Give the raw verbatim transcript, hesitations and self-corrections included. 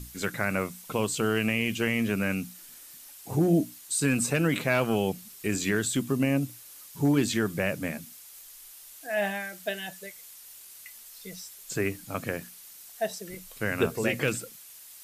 These are kind of closer in age range. And then who, since Henry Cavill is your Superman, who is your Batman? Uh, Ben Affleck. Just See, okay. Has to be. Fair enough. Because